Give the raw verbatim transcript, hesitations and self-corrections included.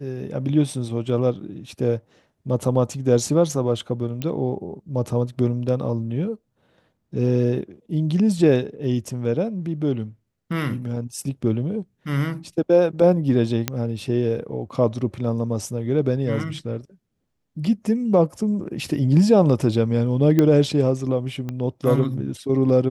E, ya biliyorsunuz hocalar işte matematik dersi varsa başka bölümde o o matematik bölümünden alınıyor. E, İngilizce eğitim veren bir bölüm, bir Hı. mühendislik bölümü. Hı hı. İşte be- ben girecek hani şeye o kadro planlamasına göre beni Hı hı. yazmışlardı. Gittim baktım işte İngilizce anlatacağım yani ona göre her şeyi hazırlamışım notlarım, Anladım. sorularım.